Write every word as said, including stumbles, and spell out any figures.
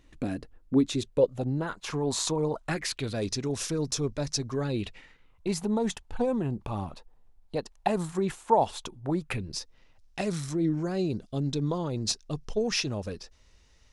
bed, which is but the natural soil excavated or filled to a better grade, is the most permanent part. Yet every frost weakens, every rain undermines a portion of it.